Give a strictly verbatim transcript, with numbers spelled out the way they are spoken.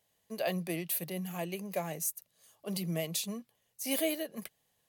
und ein Bild für den Heiligen Geist. Und die Menschen, sie redeten